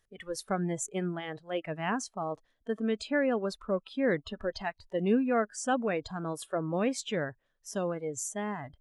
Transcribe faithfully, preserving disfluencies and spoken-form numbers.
It was from this inland lake of asphalt that the material was procured to protect the New York subway tunnels from moisture, so it is said.